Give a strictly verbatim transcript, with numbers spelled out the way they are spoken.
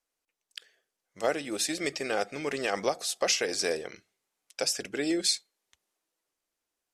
Varu jūs izmitināt numuriņā blakus pašreizējam. Tas ir brīvs.